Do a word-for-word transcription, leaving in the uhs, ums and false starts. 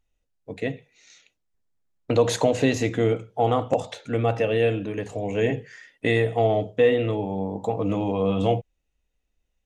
OK? Donc, ce qu'on fait, c'est que on importe le matériel de l'étranger et on paye nos, nos